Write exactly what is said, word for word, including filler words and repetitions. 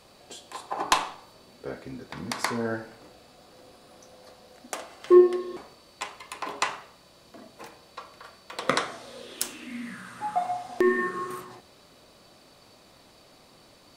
Back into the mixer.